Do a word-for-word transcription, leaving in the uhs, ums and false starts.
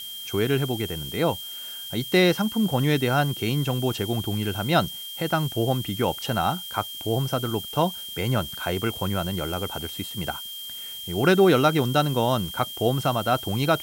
조회를 해보게 되는데요. 이때 상품 권유에 대한 개인정보 제공 동의를 하면 해당 보험 비교 업체나 각 보험사들로부터 매년 가입을 권유하는 연락을 받을 수 있습니다. 올해도 연락이 온다는 건 각 보험사마다 동의가